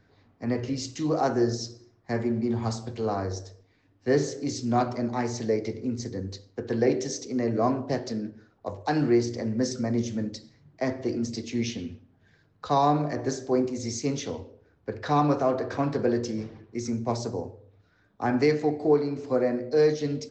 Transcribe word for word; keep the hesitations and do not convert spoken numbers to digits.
and at least two others having been hospitalized. This is not an isolated incident, but the latest in a long pattern of unrest and mismanagement at the institution. Calm at this point is essential, but calm without accountability is impossible. I'm therefore calling for an urgent